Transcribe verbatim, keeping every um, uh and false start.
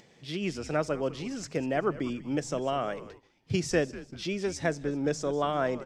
Jesus. And I was like, well, Jesus can never be misaligned. He said, Jesus has been misaligned